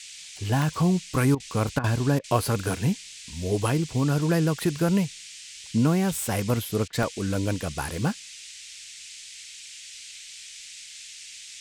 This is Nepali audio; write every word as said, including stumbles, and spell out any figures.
लाखौँ प्रयोगकर्ताहरूलाई असर गर्ने मोबाइल फोनहरूलाई लक्षित गर्ने नयाँ साइबर सुरक्षा उल्लङ्घनका बारेमा